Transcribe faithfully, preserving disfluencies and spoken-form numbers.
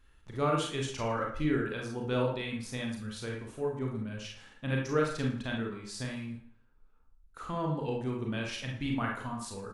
The goddess Ishtar appeared as la belle Dame Sans Mercy before Gilgamesh and addressed him tenderly, saying, "Come, O Gilgamesh, and be my consort."